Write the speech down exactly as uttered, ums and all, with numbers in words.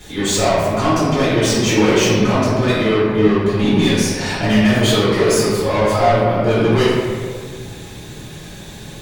yourself, and contemplate your situation, contemplate your, your convenience and your nefesh elokis of, of how the, the way